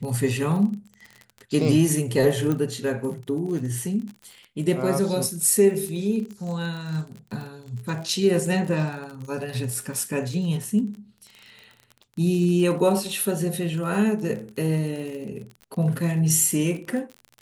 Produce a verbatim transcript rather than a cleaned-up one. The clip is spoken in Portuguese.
com feijão, porque Sim. dizem que ajuda a tirar gordura, assim. E depois Ah, eu sim. gosto de servir com a, a fatias, né, da laranja descascadinha, assim. E eu gosto de fazer feijoada eh, com carne seca